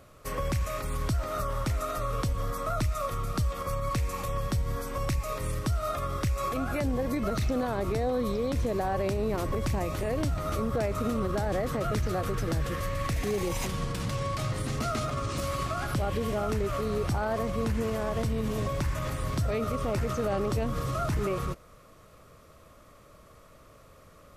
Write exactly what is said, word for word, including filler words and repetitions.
इनके अंदर भी बचपना आ गया और ये चला रहे हैं यहाँ पे साइकिल। इनको आई थिंक मज़ा आ रहा है साइकिल चलाते चलाते। ये देखिए वापस गाँव लेके ये आ रहे हैं आ रहे हैं और इनकी साइकिल चलाने का देखो।